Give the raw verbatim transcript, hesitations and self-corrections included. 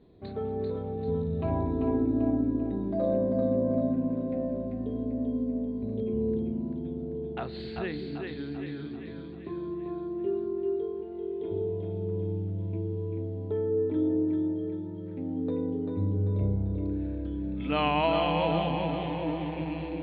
I say to you, Lord.